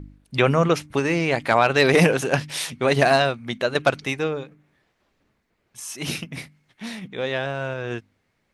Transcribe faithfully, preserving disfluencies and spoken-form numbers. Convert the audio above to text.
Yo no los pude acabar de ver, o sea, iba ya a mitad de partido, sí, iba ya